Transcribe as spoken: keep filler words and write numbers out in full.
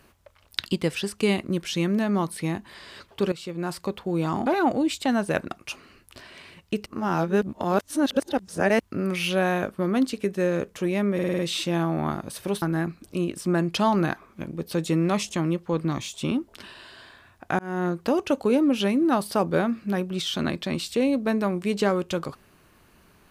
I te wszystkie nieprzyjemne emocje, które się w nas kotłują, mają ujście na zewnątrz. I to ma że w momencie, kiedy czujemy się sfrustrowane i zmęczone jakby codziennością niepłodności, to oczekujemy, że inne osoby, najbliższe najczęściej, będą wiedziały, czego